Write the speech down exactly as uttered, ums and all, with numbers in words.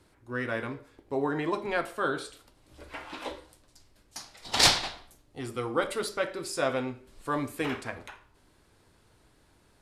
Great item. But what we're going to be looking at first is the Retrospective seven from Think Tank.